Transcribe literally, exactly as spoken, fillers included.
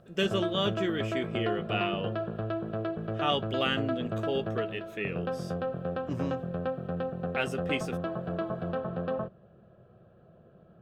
There's a larger issue here about how bland and corporate it feels mm-hmm. as a piece of